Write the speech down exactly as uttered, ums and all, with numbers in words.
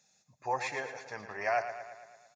Portia Fimbriata